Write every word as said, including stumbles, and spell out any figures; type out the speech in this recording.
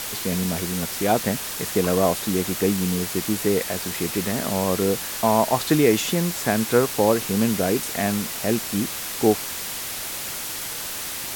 यानी माहिरीन नफ्सियात हैं। इसके अलावा ऑस्ट्रेलिया की कई यूनिवर्सिटी से एसोसिएटेड हैं और Australia Asian centre for human rights and health की को